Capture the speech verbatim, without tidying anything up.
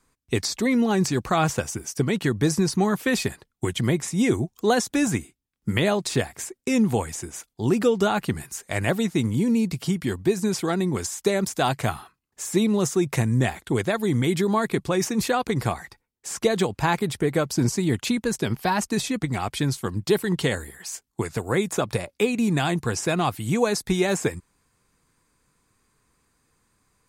It streamlines your processes to make your business more efficient, which makes you less busy. Mail checks, invoices, legal documents, and everything you need to keep your business running with Stamps dot com. Seamlessly connect with every major marketplace and shopping cart. Schedule package pickups and see your cheapest and fastest shipping options from different carriers, with rates up to eighty-nine percent off U S P S and